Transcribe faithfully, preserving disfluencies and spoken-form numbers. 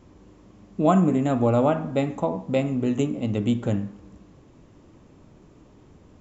One Marina Boulevard Bangkok Bank Building and The Beacon